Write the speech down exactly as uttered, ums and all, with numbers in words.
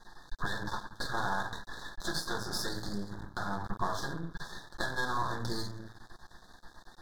and uh, just as a safety uh, precaution. And then I'll engage